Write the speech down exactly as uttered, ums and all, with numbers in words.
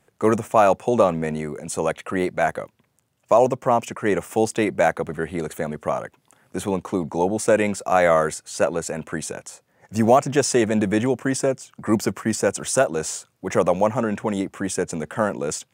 Go to the File pull-down menu and select Create Backup. Follow the prompts to create a full-state backup of your Helix family product. This will include global settings, I Rs, set lists, and presets. If you want to just save individual presets, groups of presets, or set lists, which are the one hundred twenty-eight presets in the current list,